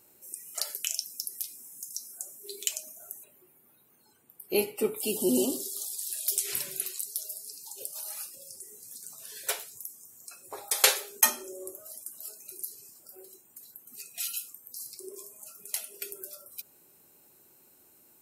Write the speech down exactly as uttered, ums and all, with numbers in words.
एक चुटकी हींग,